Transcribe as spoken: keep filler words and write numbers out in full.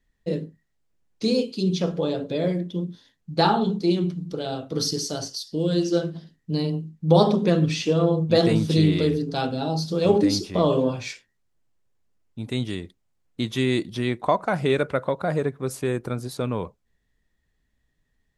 ter quem te apoia perto, dá um tempo para processar essas coisas, né? Bota o pé no chão, pé no freio para Entendi, evitar gasto, é o entendi, principal, eu acho. entendi. E de, de qual carreira para qual carreira que você transicionou?